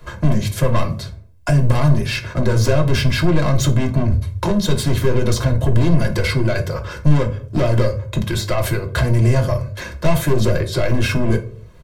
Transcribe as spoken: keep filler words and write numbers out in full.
nicht verwandt. Albanisch an der serbischen Schule anzubieten, grundsätzlich wäre das kein Problem, meint der Schulleiter. Nur leider gibt es dafür keine Lehrer. Dafür sei seine Schule